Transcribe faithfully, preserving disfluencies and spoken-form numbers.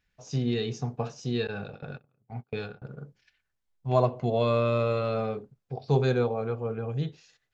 Si, ils sont partis. Euh, donc, euh, voilà pour, euh, pour sauver leur, leur, leur vie.